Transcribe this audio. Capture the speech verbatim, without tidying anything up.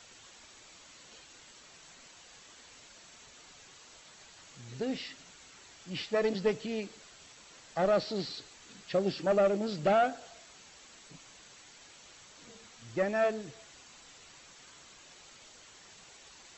Dış işlerimizdeki arasız çalışmalarımız da genel